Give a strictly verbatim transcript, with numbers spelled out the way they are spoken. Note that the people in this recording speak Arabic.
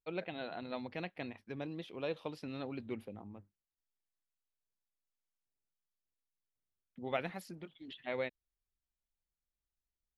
اقول لك انا انا لو مكانك كان احتمال مش قليل خالص ان انا اقول الدولفين عامه. وبعدين حاسس الدولفين مش حيوان.